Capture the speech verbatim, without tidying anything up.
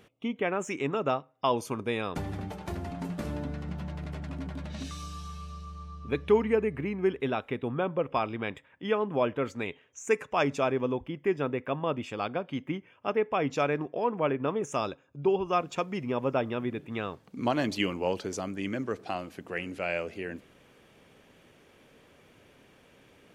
ਕੀ ਕਹਿਣਾ ਸੀ ਇਹਨਾਂ ਦਾ, ਆਓ ਸੁਣਦੇ ਹਾਂ। ਵਿਕਟੋਰੀਆ ਦੇ ਗ੍ਰੀਨਵਿਲ ਇਲਾਕੇ ਤੋਂ ਮੈਂਬਰ ਪਾਰਲੀਮੈਂਟ ਇਆਨ ਵਾਲਟਰਸ ਨੇ ਸਿੱਖ ਭਾਈਚਾਰੇ ਵੱਲੋਂ ਕੀਤੇ ਜਾਂਦੇ ਕੰਮਾਂ ਦੀ ਸ਼ਲਾਘਾ ਕੀਤੀ ਅਤੇ ਭਾਈਚਾਰੇ ਨੂੰ ਆਉਣ ਵਾਲੇ ਨਵੇਂ ਸਾਲ ਦੋ ਹਜ਼ਾਰ ਛੱਬੀ ਦੀਆਂ ਵਧਾਈਆਂ ਵੀ ਦਿੱਤੀਆਂ। My name's Ewan Walters. I'm the Member of Parliament for Greenvale here in